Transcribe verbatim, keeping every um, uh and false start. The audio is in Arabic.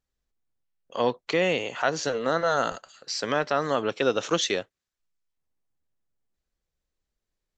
اوكي، حاسس ان انا سمعت عنه قبل كده، ده في روسيا.